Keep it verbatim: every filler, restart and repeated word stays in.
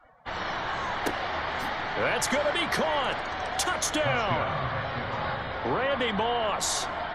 That's going to be caught. Touchdown. Randy Moss.